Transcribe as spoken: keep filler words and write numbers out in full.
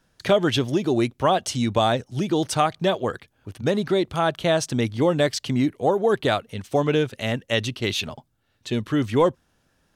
Coverage of Legal Week brought to you by Legal Talk Network, with many great podcasts to make your next commute or workout informative and educational. To improve your